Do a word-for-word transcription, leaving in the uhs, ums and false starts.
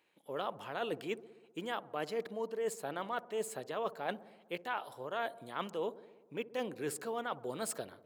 ᱚᱲᱟᱜ ᱵᱷᱟᱲᱟ ᱞᱟᱹᱜᱤᱫ ᱤᱧᱟᱹᱜ ᱵᱟᱡᱮᱴ ᱢᱩᱫᱽᱨᱮ ᱥᱟᱱᱟᱢᱟᱜ ᱛᱮ ᱥᱟᱡᱟᱣ ᱟᱠᱟᱱ ᱮᱴᱟᱜ ᱦᱚᱨᱟ ᱧᱟᱢ ᱫᱚ ᱢᱤᱫᱴᱟᱝ ᱨᱟᱹᱥᱠᱟᱹᱣᱟᱱᱟᱜ ᱵᱳᱱᱟᱥ ᱠᱟᱱᱟ ᱾